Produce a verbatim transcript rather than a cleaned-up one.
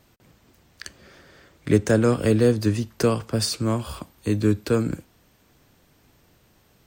Il est alors élève de Victor Pasmore et de Tom